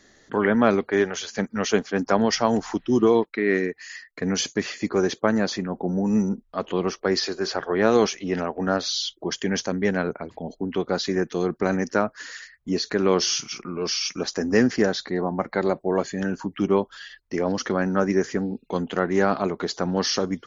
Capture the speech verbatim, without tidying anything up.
problema es lo que nos, nos enfrentamos a un futuro que, que no es específico de España, sino común a todos los países desarrollados y en algunas cuestiones también al, al conjunto casi de todo el planeta. Y es que los, los, las tendencias que va a marcar la población en el futuro, digamos que van en una dirección contraria a lo que estamos habituados